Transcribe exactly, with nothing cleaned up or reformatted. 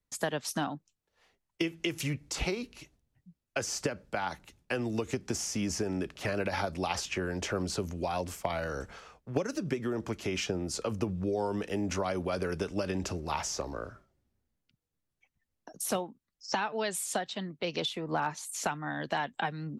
instead of snow. If, if you take a step back and look at the season that Canada had last year in terms of wildfire, what are the bigger implications of the warm and dry weather that led into last summer? So that was such a big issue last summer that I'm